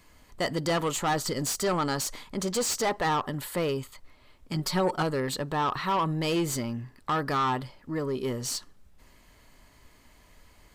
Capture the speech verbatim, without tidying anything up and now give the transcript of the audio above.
that the devil tries to instill in us, and to just step out in faith and tell others about how amazing our God really is.